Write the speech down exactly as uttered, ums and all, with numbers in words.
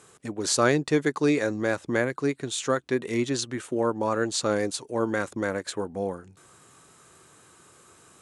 It was scientifically and mathematically constructed ages before modern science or mathematics were born.